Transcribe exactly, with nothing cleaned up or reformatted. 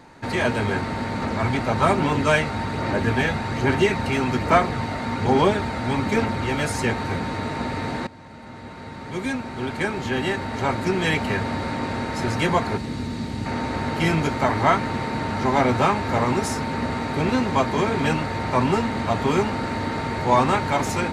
Әдеме орбитадан мондай әдеме жерде кыйындыктар болуы мүмкін емес секті. Бүгін үлкен және жарқын мереке. Сізге бақыт. Кыйындыктарға жоғарыдан қараңыз, күннің батуы мен таңның атуын қуана қарсы